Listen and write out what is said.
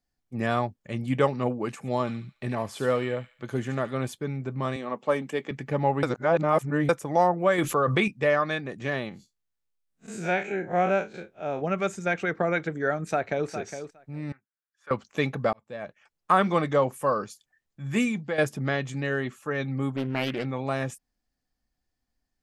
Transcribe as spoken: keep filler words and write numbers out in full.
you know, and you don't know which one in Australia because you're not going to spend the money on a plane ticket to come over here. That's a long way for a beat down, isn't it, James? This is actually a product. Uh, one of us is actually a product of your own psychosis. Mm. So think about that. I'm going to go first. The best imaginary friend movie made in the last